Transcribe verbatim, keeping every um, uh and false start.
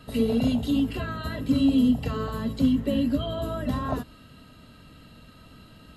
की काठी काठी पे घोड़ा